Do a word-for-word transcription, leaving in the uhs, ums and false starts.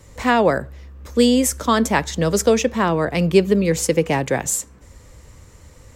Power. Please contact Nova Scotia Power and give them your civic address.